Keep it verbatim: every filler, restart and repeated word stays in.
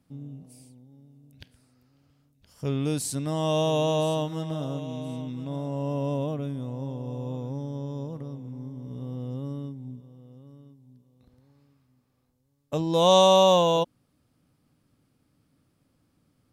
خلصنا من النار يا رب الله